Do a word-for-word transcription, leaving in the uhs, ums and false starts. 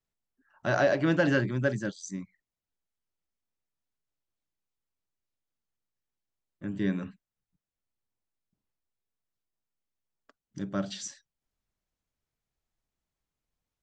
Hay, hay- hay que mentalizar, hay que mentalizar, sí, entiendo, de parches.